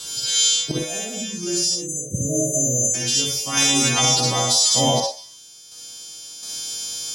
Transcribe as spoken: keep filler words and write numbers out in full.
Whenever you listen to Paul and you're finding out about Saul,